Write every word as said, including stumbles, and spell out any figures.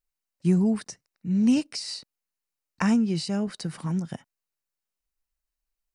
Je hoeft niks aan jezelf te veranderen.